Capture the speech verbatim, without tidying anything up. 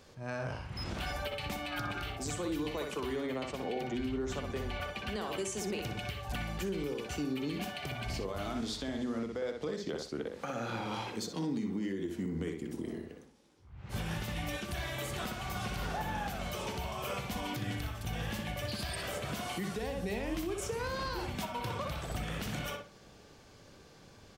Uh. Is this what you look like for real? You're not some old dude or something? No, this is me. Good little cutie. So I understand you were in a bad place yesterday. Uh, it's only weird if you make it weird. You're dead, man. What's up?